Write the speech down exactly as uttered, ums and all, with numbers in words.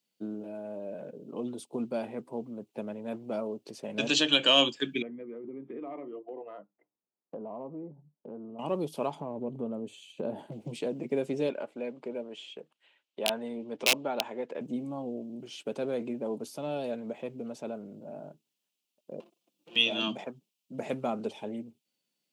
الاولد سكول بقى، هيب هوب من الثمانينات بقى والتسعينات. انت شكلك اه بتحب الاجنبي قوي. طب انت ايه العربي اخباره معاك؟ العربي العربي بصراحة برضو أنا مش مش قد كده في زي الأفلام كده، مش يعني متربي على حاجات قديمة ومش بتابع جديد أوي. بس أنا يعني بحب مثلا، مين؟ يعني اه بحب بحب عبد الحليم.